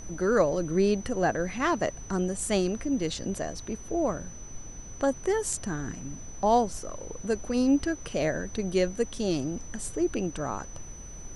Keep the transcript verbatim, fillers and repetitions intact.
girl agreed to let her have it on the same conditions as before. But this time also the queen took care to give the king a sleeping draught.